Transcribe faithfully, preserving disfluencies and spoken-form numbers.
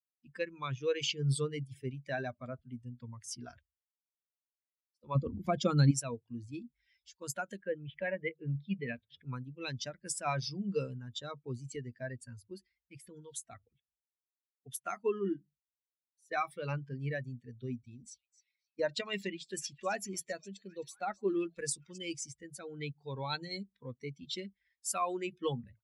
picări majore și în zone diferite ale aparatului dentomaxilar. Stomatologul face o analiză a ocluziei și constată că în mișcarea de închidere, atunci când mandibula încearcă să ajungă în acea poziție de care ți-am spus, există un obstacol. Obstacolul se află la întâlnirea dintre doi dinți, iar cea mai fericită situație este atunci când obstacolul presupune existența unei coroane protetice sau a unei plombe.